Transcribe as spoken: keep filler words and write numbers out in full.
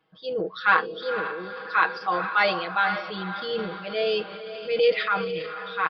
ที่หนูขาดที่หนูขาดซ้อมไปอย่างเงี้ยบางซีนที่หนูไม่ได้ไม่ได้ทำอย่างเงี้ยค่ะ